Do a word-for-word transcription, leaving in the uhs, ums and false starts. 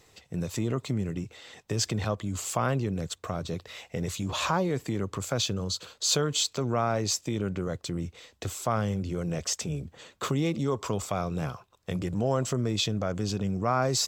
in the theater community. This can help you find your next project. And if you hire theater professionals, search the Rise Theater directory to find your next team. Create your profile now and get more information by visiting rise